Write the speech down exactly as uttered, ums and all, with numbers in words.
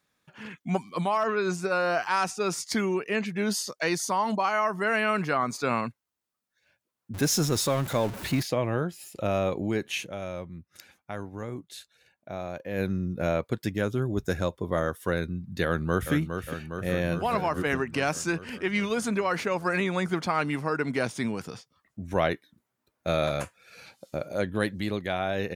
Marv has uh, asked us to introduce a song by our very own John Stone. This is a song called Peace on Earth, uh, which um, I wrote uh, and uh, put together with the help of our friend Darren Murphy. Darren Murphy, Darren Murphy and one of our favorite guests. If you listen to our show for any length of time, you've heard him guesting with us. Right. Uh, a great Beatle guy